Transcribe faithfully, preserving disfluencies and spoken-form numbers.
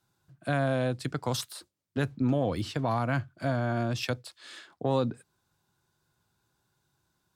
uh, type kost. Det må ikke være uh, kjøtt. Og